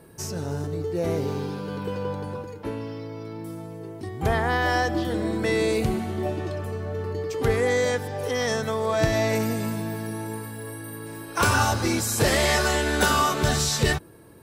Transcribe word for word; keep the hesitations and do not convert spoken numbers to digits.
Sunny day. Imagine me drifting away. I'll be sailing on the ship.